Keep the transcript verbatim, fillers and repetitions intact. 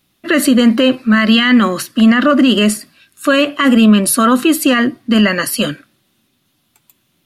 El presidente Mariano Ospina Rodríguez fue agrimensor oficial de la nación.